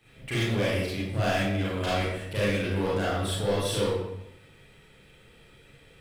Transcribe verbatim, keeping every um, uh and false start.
different ways you're playing, you know, like getting the ball down the squad. So